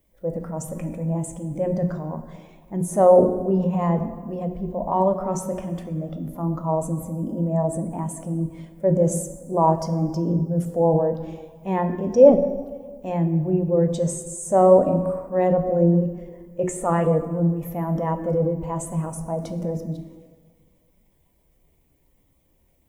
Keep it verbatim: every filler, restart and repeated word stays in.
with across the country and asking them to call. And so we had we had people all across the country making phone calls and sending emails and asking for this law to indeed move forward. And it did. And we were just so incredibly excited when we found out that it had passed the House by a two-thirds majority.